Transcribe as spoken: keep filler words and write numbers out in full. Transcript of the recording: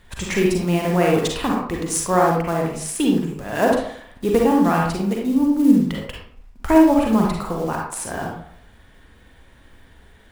after treating me in a way which cannot be described by any seemly word, you began writing that you were wounded. Pray what am I to call that, sir?"